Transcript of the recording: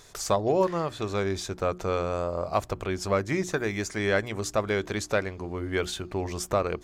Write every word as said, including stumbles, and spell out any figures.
салона, все зависит от э, автопроизводителя. Если они выставляют рестайлинговую версию, то уже старая